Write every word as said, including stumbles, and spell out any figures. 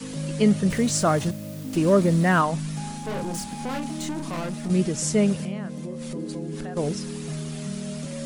Infantry sergeant, the organ now, for it was quite too hard for me to sing and work those old pedals.